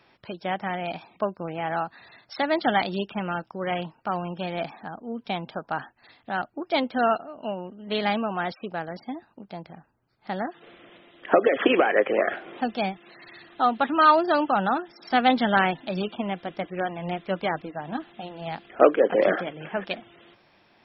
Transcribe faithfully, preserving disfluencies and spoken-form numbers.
ဖိတ်ကြားထားတဲ့ပုဂ္ဂိုလ်တွေကတော့ seven July အရေးခင်မှာကိုယ်တိုင်ပါဝင်ခဲ့တဲ့ဦးတင်ထွဋ်ပါ။ဦးတင်ထွဋ်ဟိုလေလိုင်းပေါ်မှာရှိပါလားဆရာဦးတင်ထွဋ် Hello ဟုတ်ကဲ့ရှိပါတယ်ခင်ဗျာဟုတ်ကဲ့ဟိုပထမအဆုံးပေါ့နော် seven July အရေးခင်နဲ့ပတ်သက်ပြီးတော့နည်းနည်းပြောပြပေးပါနော်အဲ့ဒီနေ့ကဟုတ်ကဲ့ခင်ဗျာဟုတ်ကဲ့ဟုတ်ကဲ့